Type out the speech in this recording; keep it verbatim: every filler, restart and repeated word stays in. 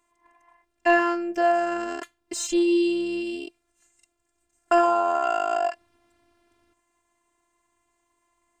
and uh, she uh